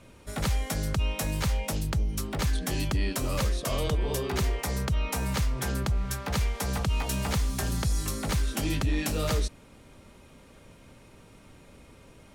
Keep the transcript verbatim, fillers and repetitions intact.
Следи за собой, следи за собой.